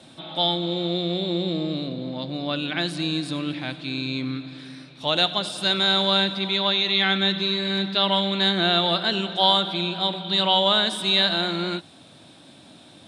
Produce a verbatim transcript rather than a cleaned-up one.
وهو العزيز الحكيم خلق السماوات بغير عمد ترونها وألقى في الأرض رواسي أن